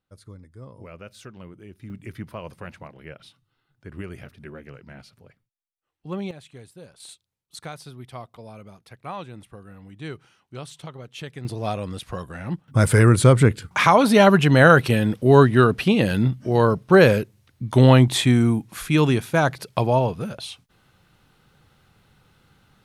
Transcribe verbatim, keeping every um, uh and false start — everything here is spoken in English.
that's going to go. Well, that's certainly, if you if you follow the French model, yes. They'd really have to deregulate massively. Well, let me ask you guys this. Scott says we talk a lot about technology in this program, and we do. We also talk about chickens a lot on this program. My favorite subject. How is the average American or European or Brit going to feel the effect of all of this?